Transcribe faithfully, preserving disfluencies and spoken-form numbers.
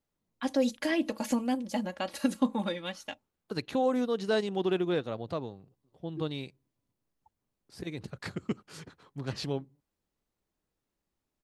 あといっかいとかそんなんじゃなかったと思いました。だって恐竜の時代に戻れるぐらいだから、もう多分、本当に制限なく昔も